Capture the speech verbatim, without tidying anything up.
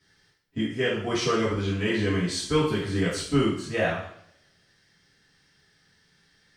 he, he had the boy showing up at the gymnasium and he spilt it because he got spooked. Yeah.